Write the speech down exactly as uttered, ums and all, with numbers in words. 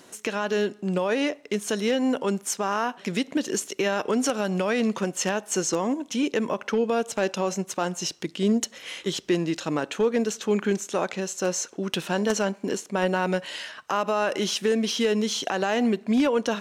gerade neu installieren, und zwar gewidmet ist er unserer neuen Konzertsaison, die im Oktober zwanzig zwanzig beginnt. Ich bin die Dramaturgin des Tonkünstlerorchesters, Ute van der Sanden ist mein Name, aber ich will mich hier nicht allein mit mir unterhalten,